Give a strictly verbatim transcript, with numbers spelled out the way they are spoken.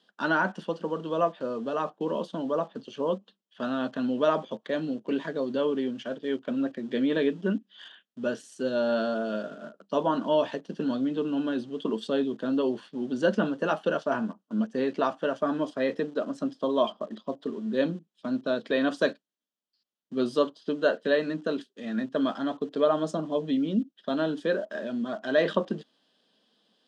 أنا قعدت فترة برضه بالعب ح بالعب كورة أصلًا وبالعب حداشرات، فأنا كان وبالعب بحُكّام وكل حاجة ودوري ومش عارف إيه والكلام ده، كانت جميلة جدًا. بس طبعًا آه، حتّة المهاجمين دول إن هم يضبطوا الoffside والكلام ده، وف وبالذات لمّا تلعب فرقة فاهمة، لمّا ت تلعب فرقة فاهمة فهي تبدأ مثلًا تطلّع خ الخط لقدّام، فأنت تلاقي نَفْسك بالضبط، تبدأ تلاقي إن أنت الف يعني أنت ما أنا كنت بالعب مثلًا half يمين، فأنا الفرق أمّا ألاقي خط